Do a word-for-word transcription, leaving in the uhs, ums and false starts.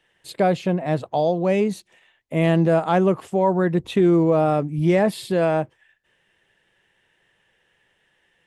discussion as always. And uh, I look forward to, uh, yes, uh,